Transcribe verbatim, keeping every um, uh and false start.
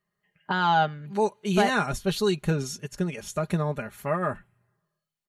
Um, well, yeah, but, especially because it's going to get stuck in all their fur.